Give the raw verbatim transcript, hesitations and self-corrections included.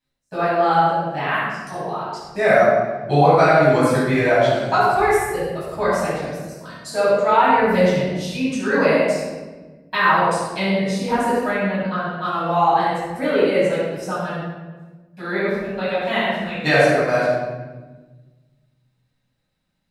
So I love that a lot. Yeah. Well, what about you? What's your be it action? Of course, th- of course I chose this one. So draw your vision. She drew it out and she has it framed on, on, on a wall and it really is like if someone drew like a pen. Like Yes, I can imagine.